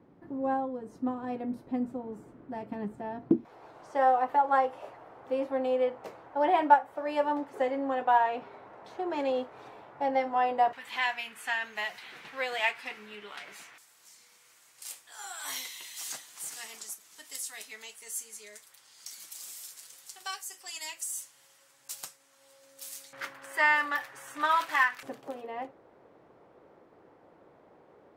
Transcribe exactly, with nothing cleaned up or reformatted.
well with small items, pencils, that kind of stuff. So I felt like these were needed. I went ahead and bought three of them because I didn't want to buy too many and then wind up with having some that really I couldn't utilize. Ugh. Let's go ahead and just put this right here, make this easier. A box of Kleenex. Some small packs of Kleenex.